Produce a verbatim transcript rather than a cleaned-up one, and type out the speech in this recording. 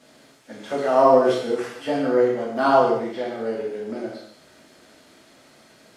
and took hours to generate what now would be generated in minutes.